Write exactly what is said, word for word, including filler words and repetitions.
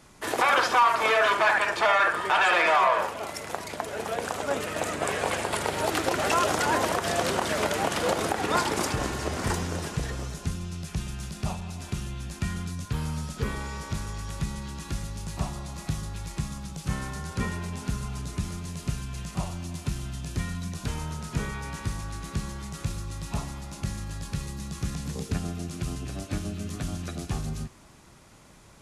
First time to Euro back and turn, and there they go.